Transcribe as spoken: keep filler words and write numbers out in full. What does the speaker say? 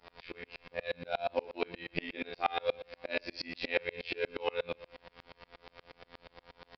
and uh, hopefully be peaking in time of S E C championship going into